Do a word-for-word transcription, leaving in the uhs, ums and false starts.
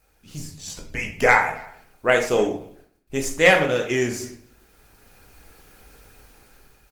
he's just a big guy, right? So his stamina is